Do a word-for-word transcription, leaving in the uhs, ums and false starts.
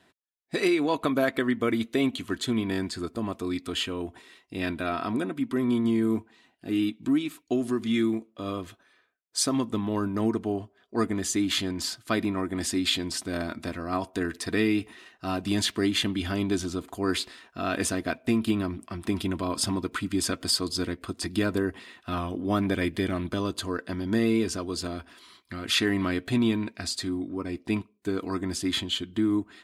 Hey, welcome back, everybody. Thank you for tuning in to the Tomatolito Show. And uh, I'm going to be bringing you a brief overview of some of the more notable organizations, fighting organizations that, that are out there today. Uh, the inspiration behind this is, of course, uh, as I got thinking, I'm, I'm thinking about some of the previous episodes that I put together. Uh, one that I did on Bellator M M A as I was, uh, Uh, sharing my opinion as to what I think the organization should do